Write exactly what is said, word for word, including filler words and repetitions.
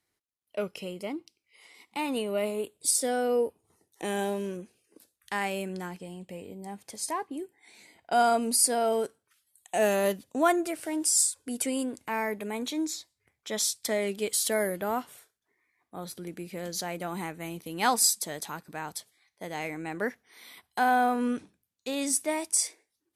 Okay then. Anyway, so, um, I am not getting paid enough to stop you. Um, so, uh, one difference between our dimensions, just to get started off, mostly because I don't have anything else to talk about that I remember, um, is that